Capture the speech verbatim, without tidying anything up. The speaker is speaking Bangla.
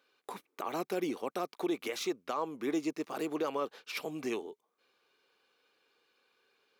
খুব তাড়াতাড়ি হঠাৎ করে গ্যাসের দাম বেড়ে যেতে পারে বলে আমার সন্দেহ।